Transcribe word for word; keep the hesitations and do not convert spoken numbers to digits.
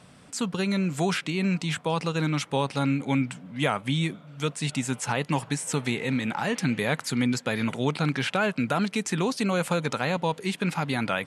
zu bringen. Wo stehen die Sportlerinnen und Sportler und ja, wie wird sich diese Zeit noch bis zur W M in Altenberg, zumindest bei den Rodlern, gestalten? Damit geht's hier los, die neue Folge Dreierbob. Ich bin Fabian Dijk.